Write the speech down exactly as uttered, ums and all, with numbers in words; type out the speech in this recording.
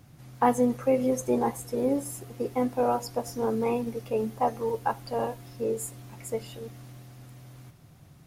As in previous dynasties, the emperor's personal name became taboo after his accession.